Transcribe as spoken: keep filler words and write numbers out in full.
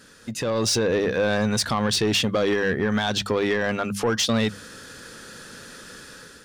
details uh, uh, in this conversation about your, your magical year, and unfortunately